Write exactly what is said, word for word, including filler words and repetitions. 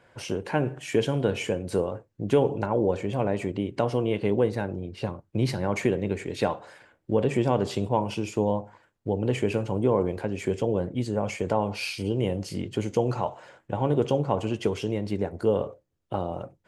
是看学生的选择，你就拿我学校来举例，到时候你也可以问一下你想你想要去的那个学校。我的学校的情况是说，我们的学生从幼儿园开始学中文，一直要学到十年级，就是中考，然后那个中考就是九十年级两个呃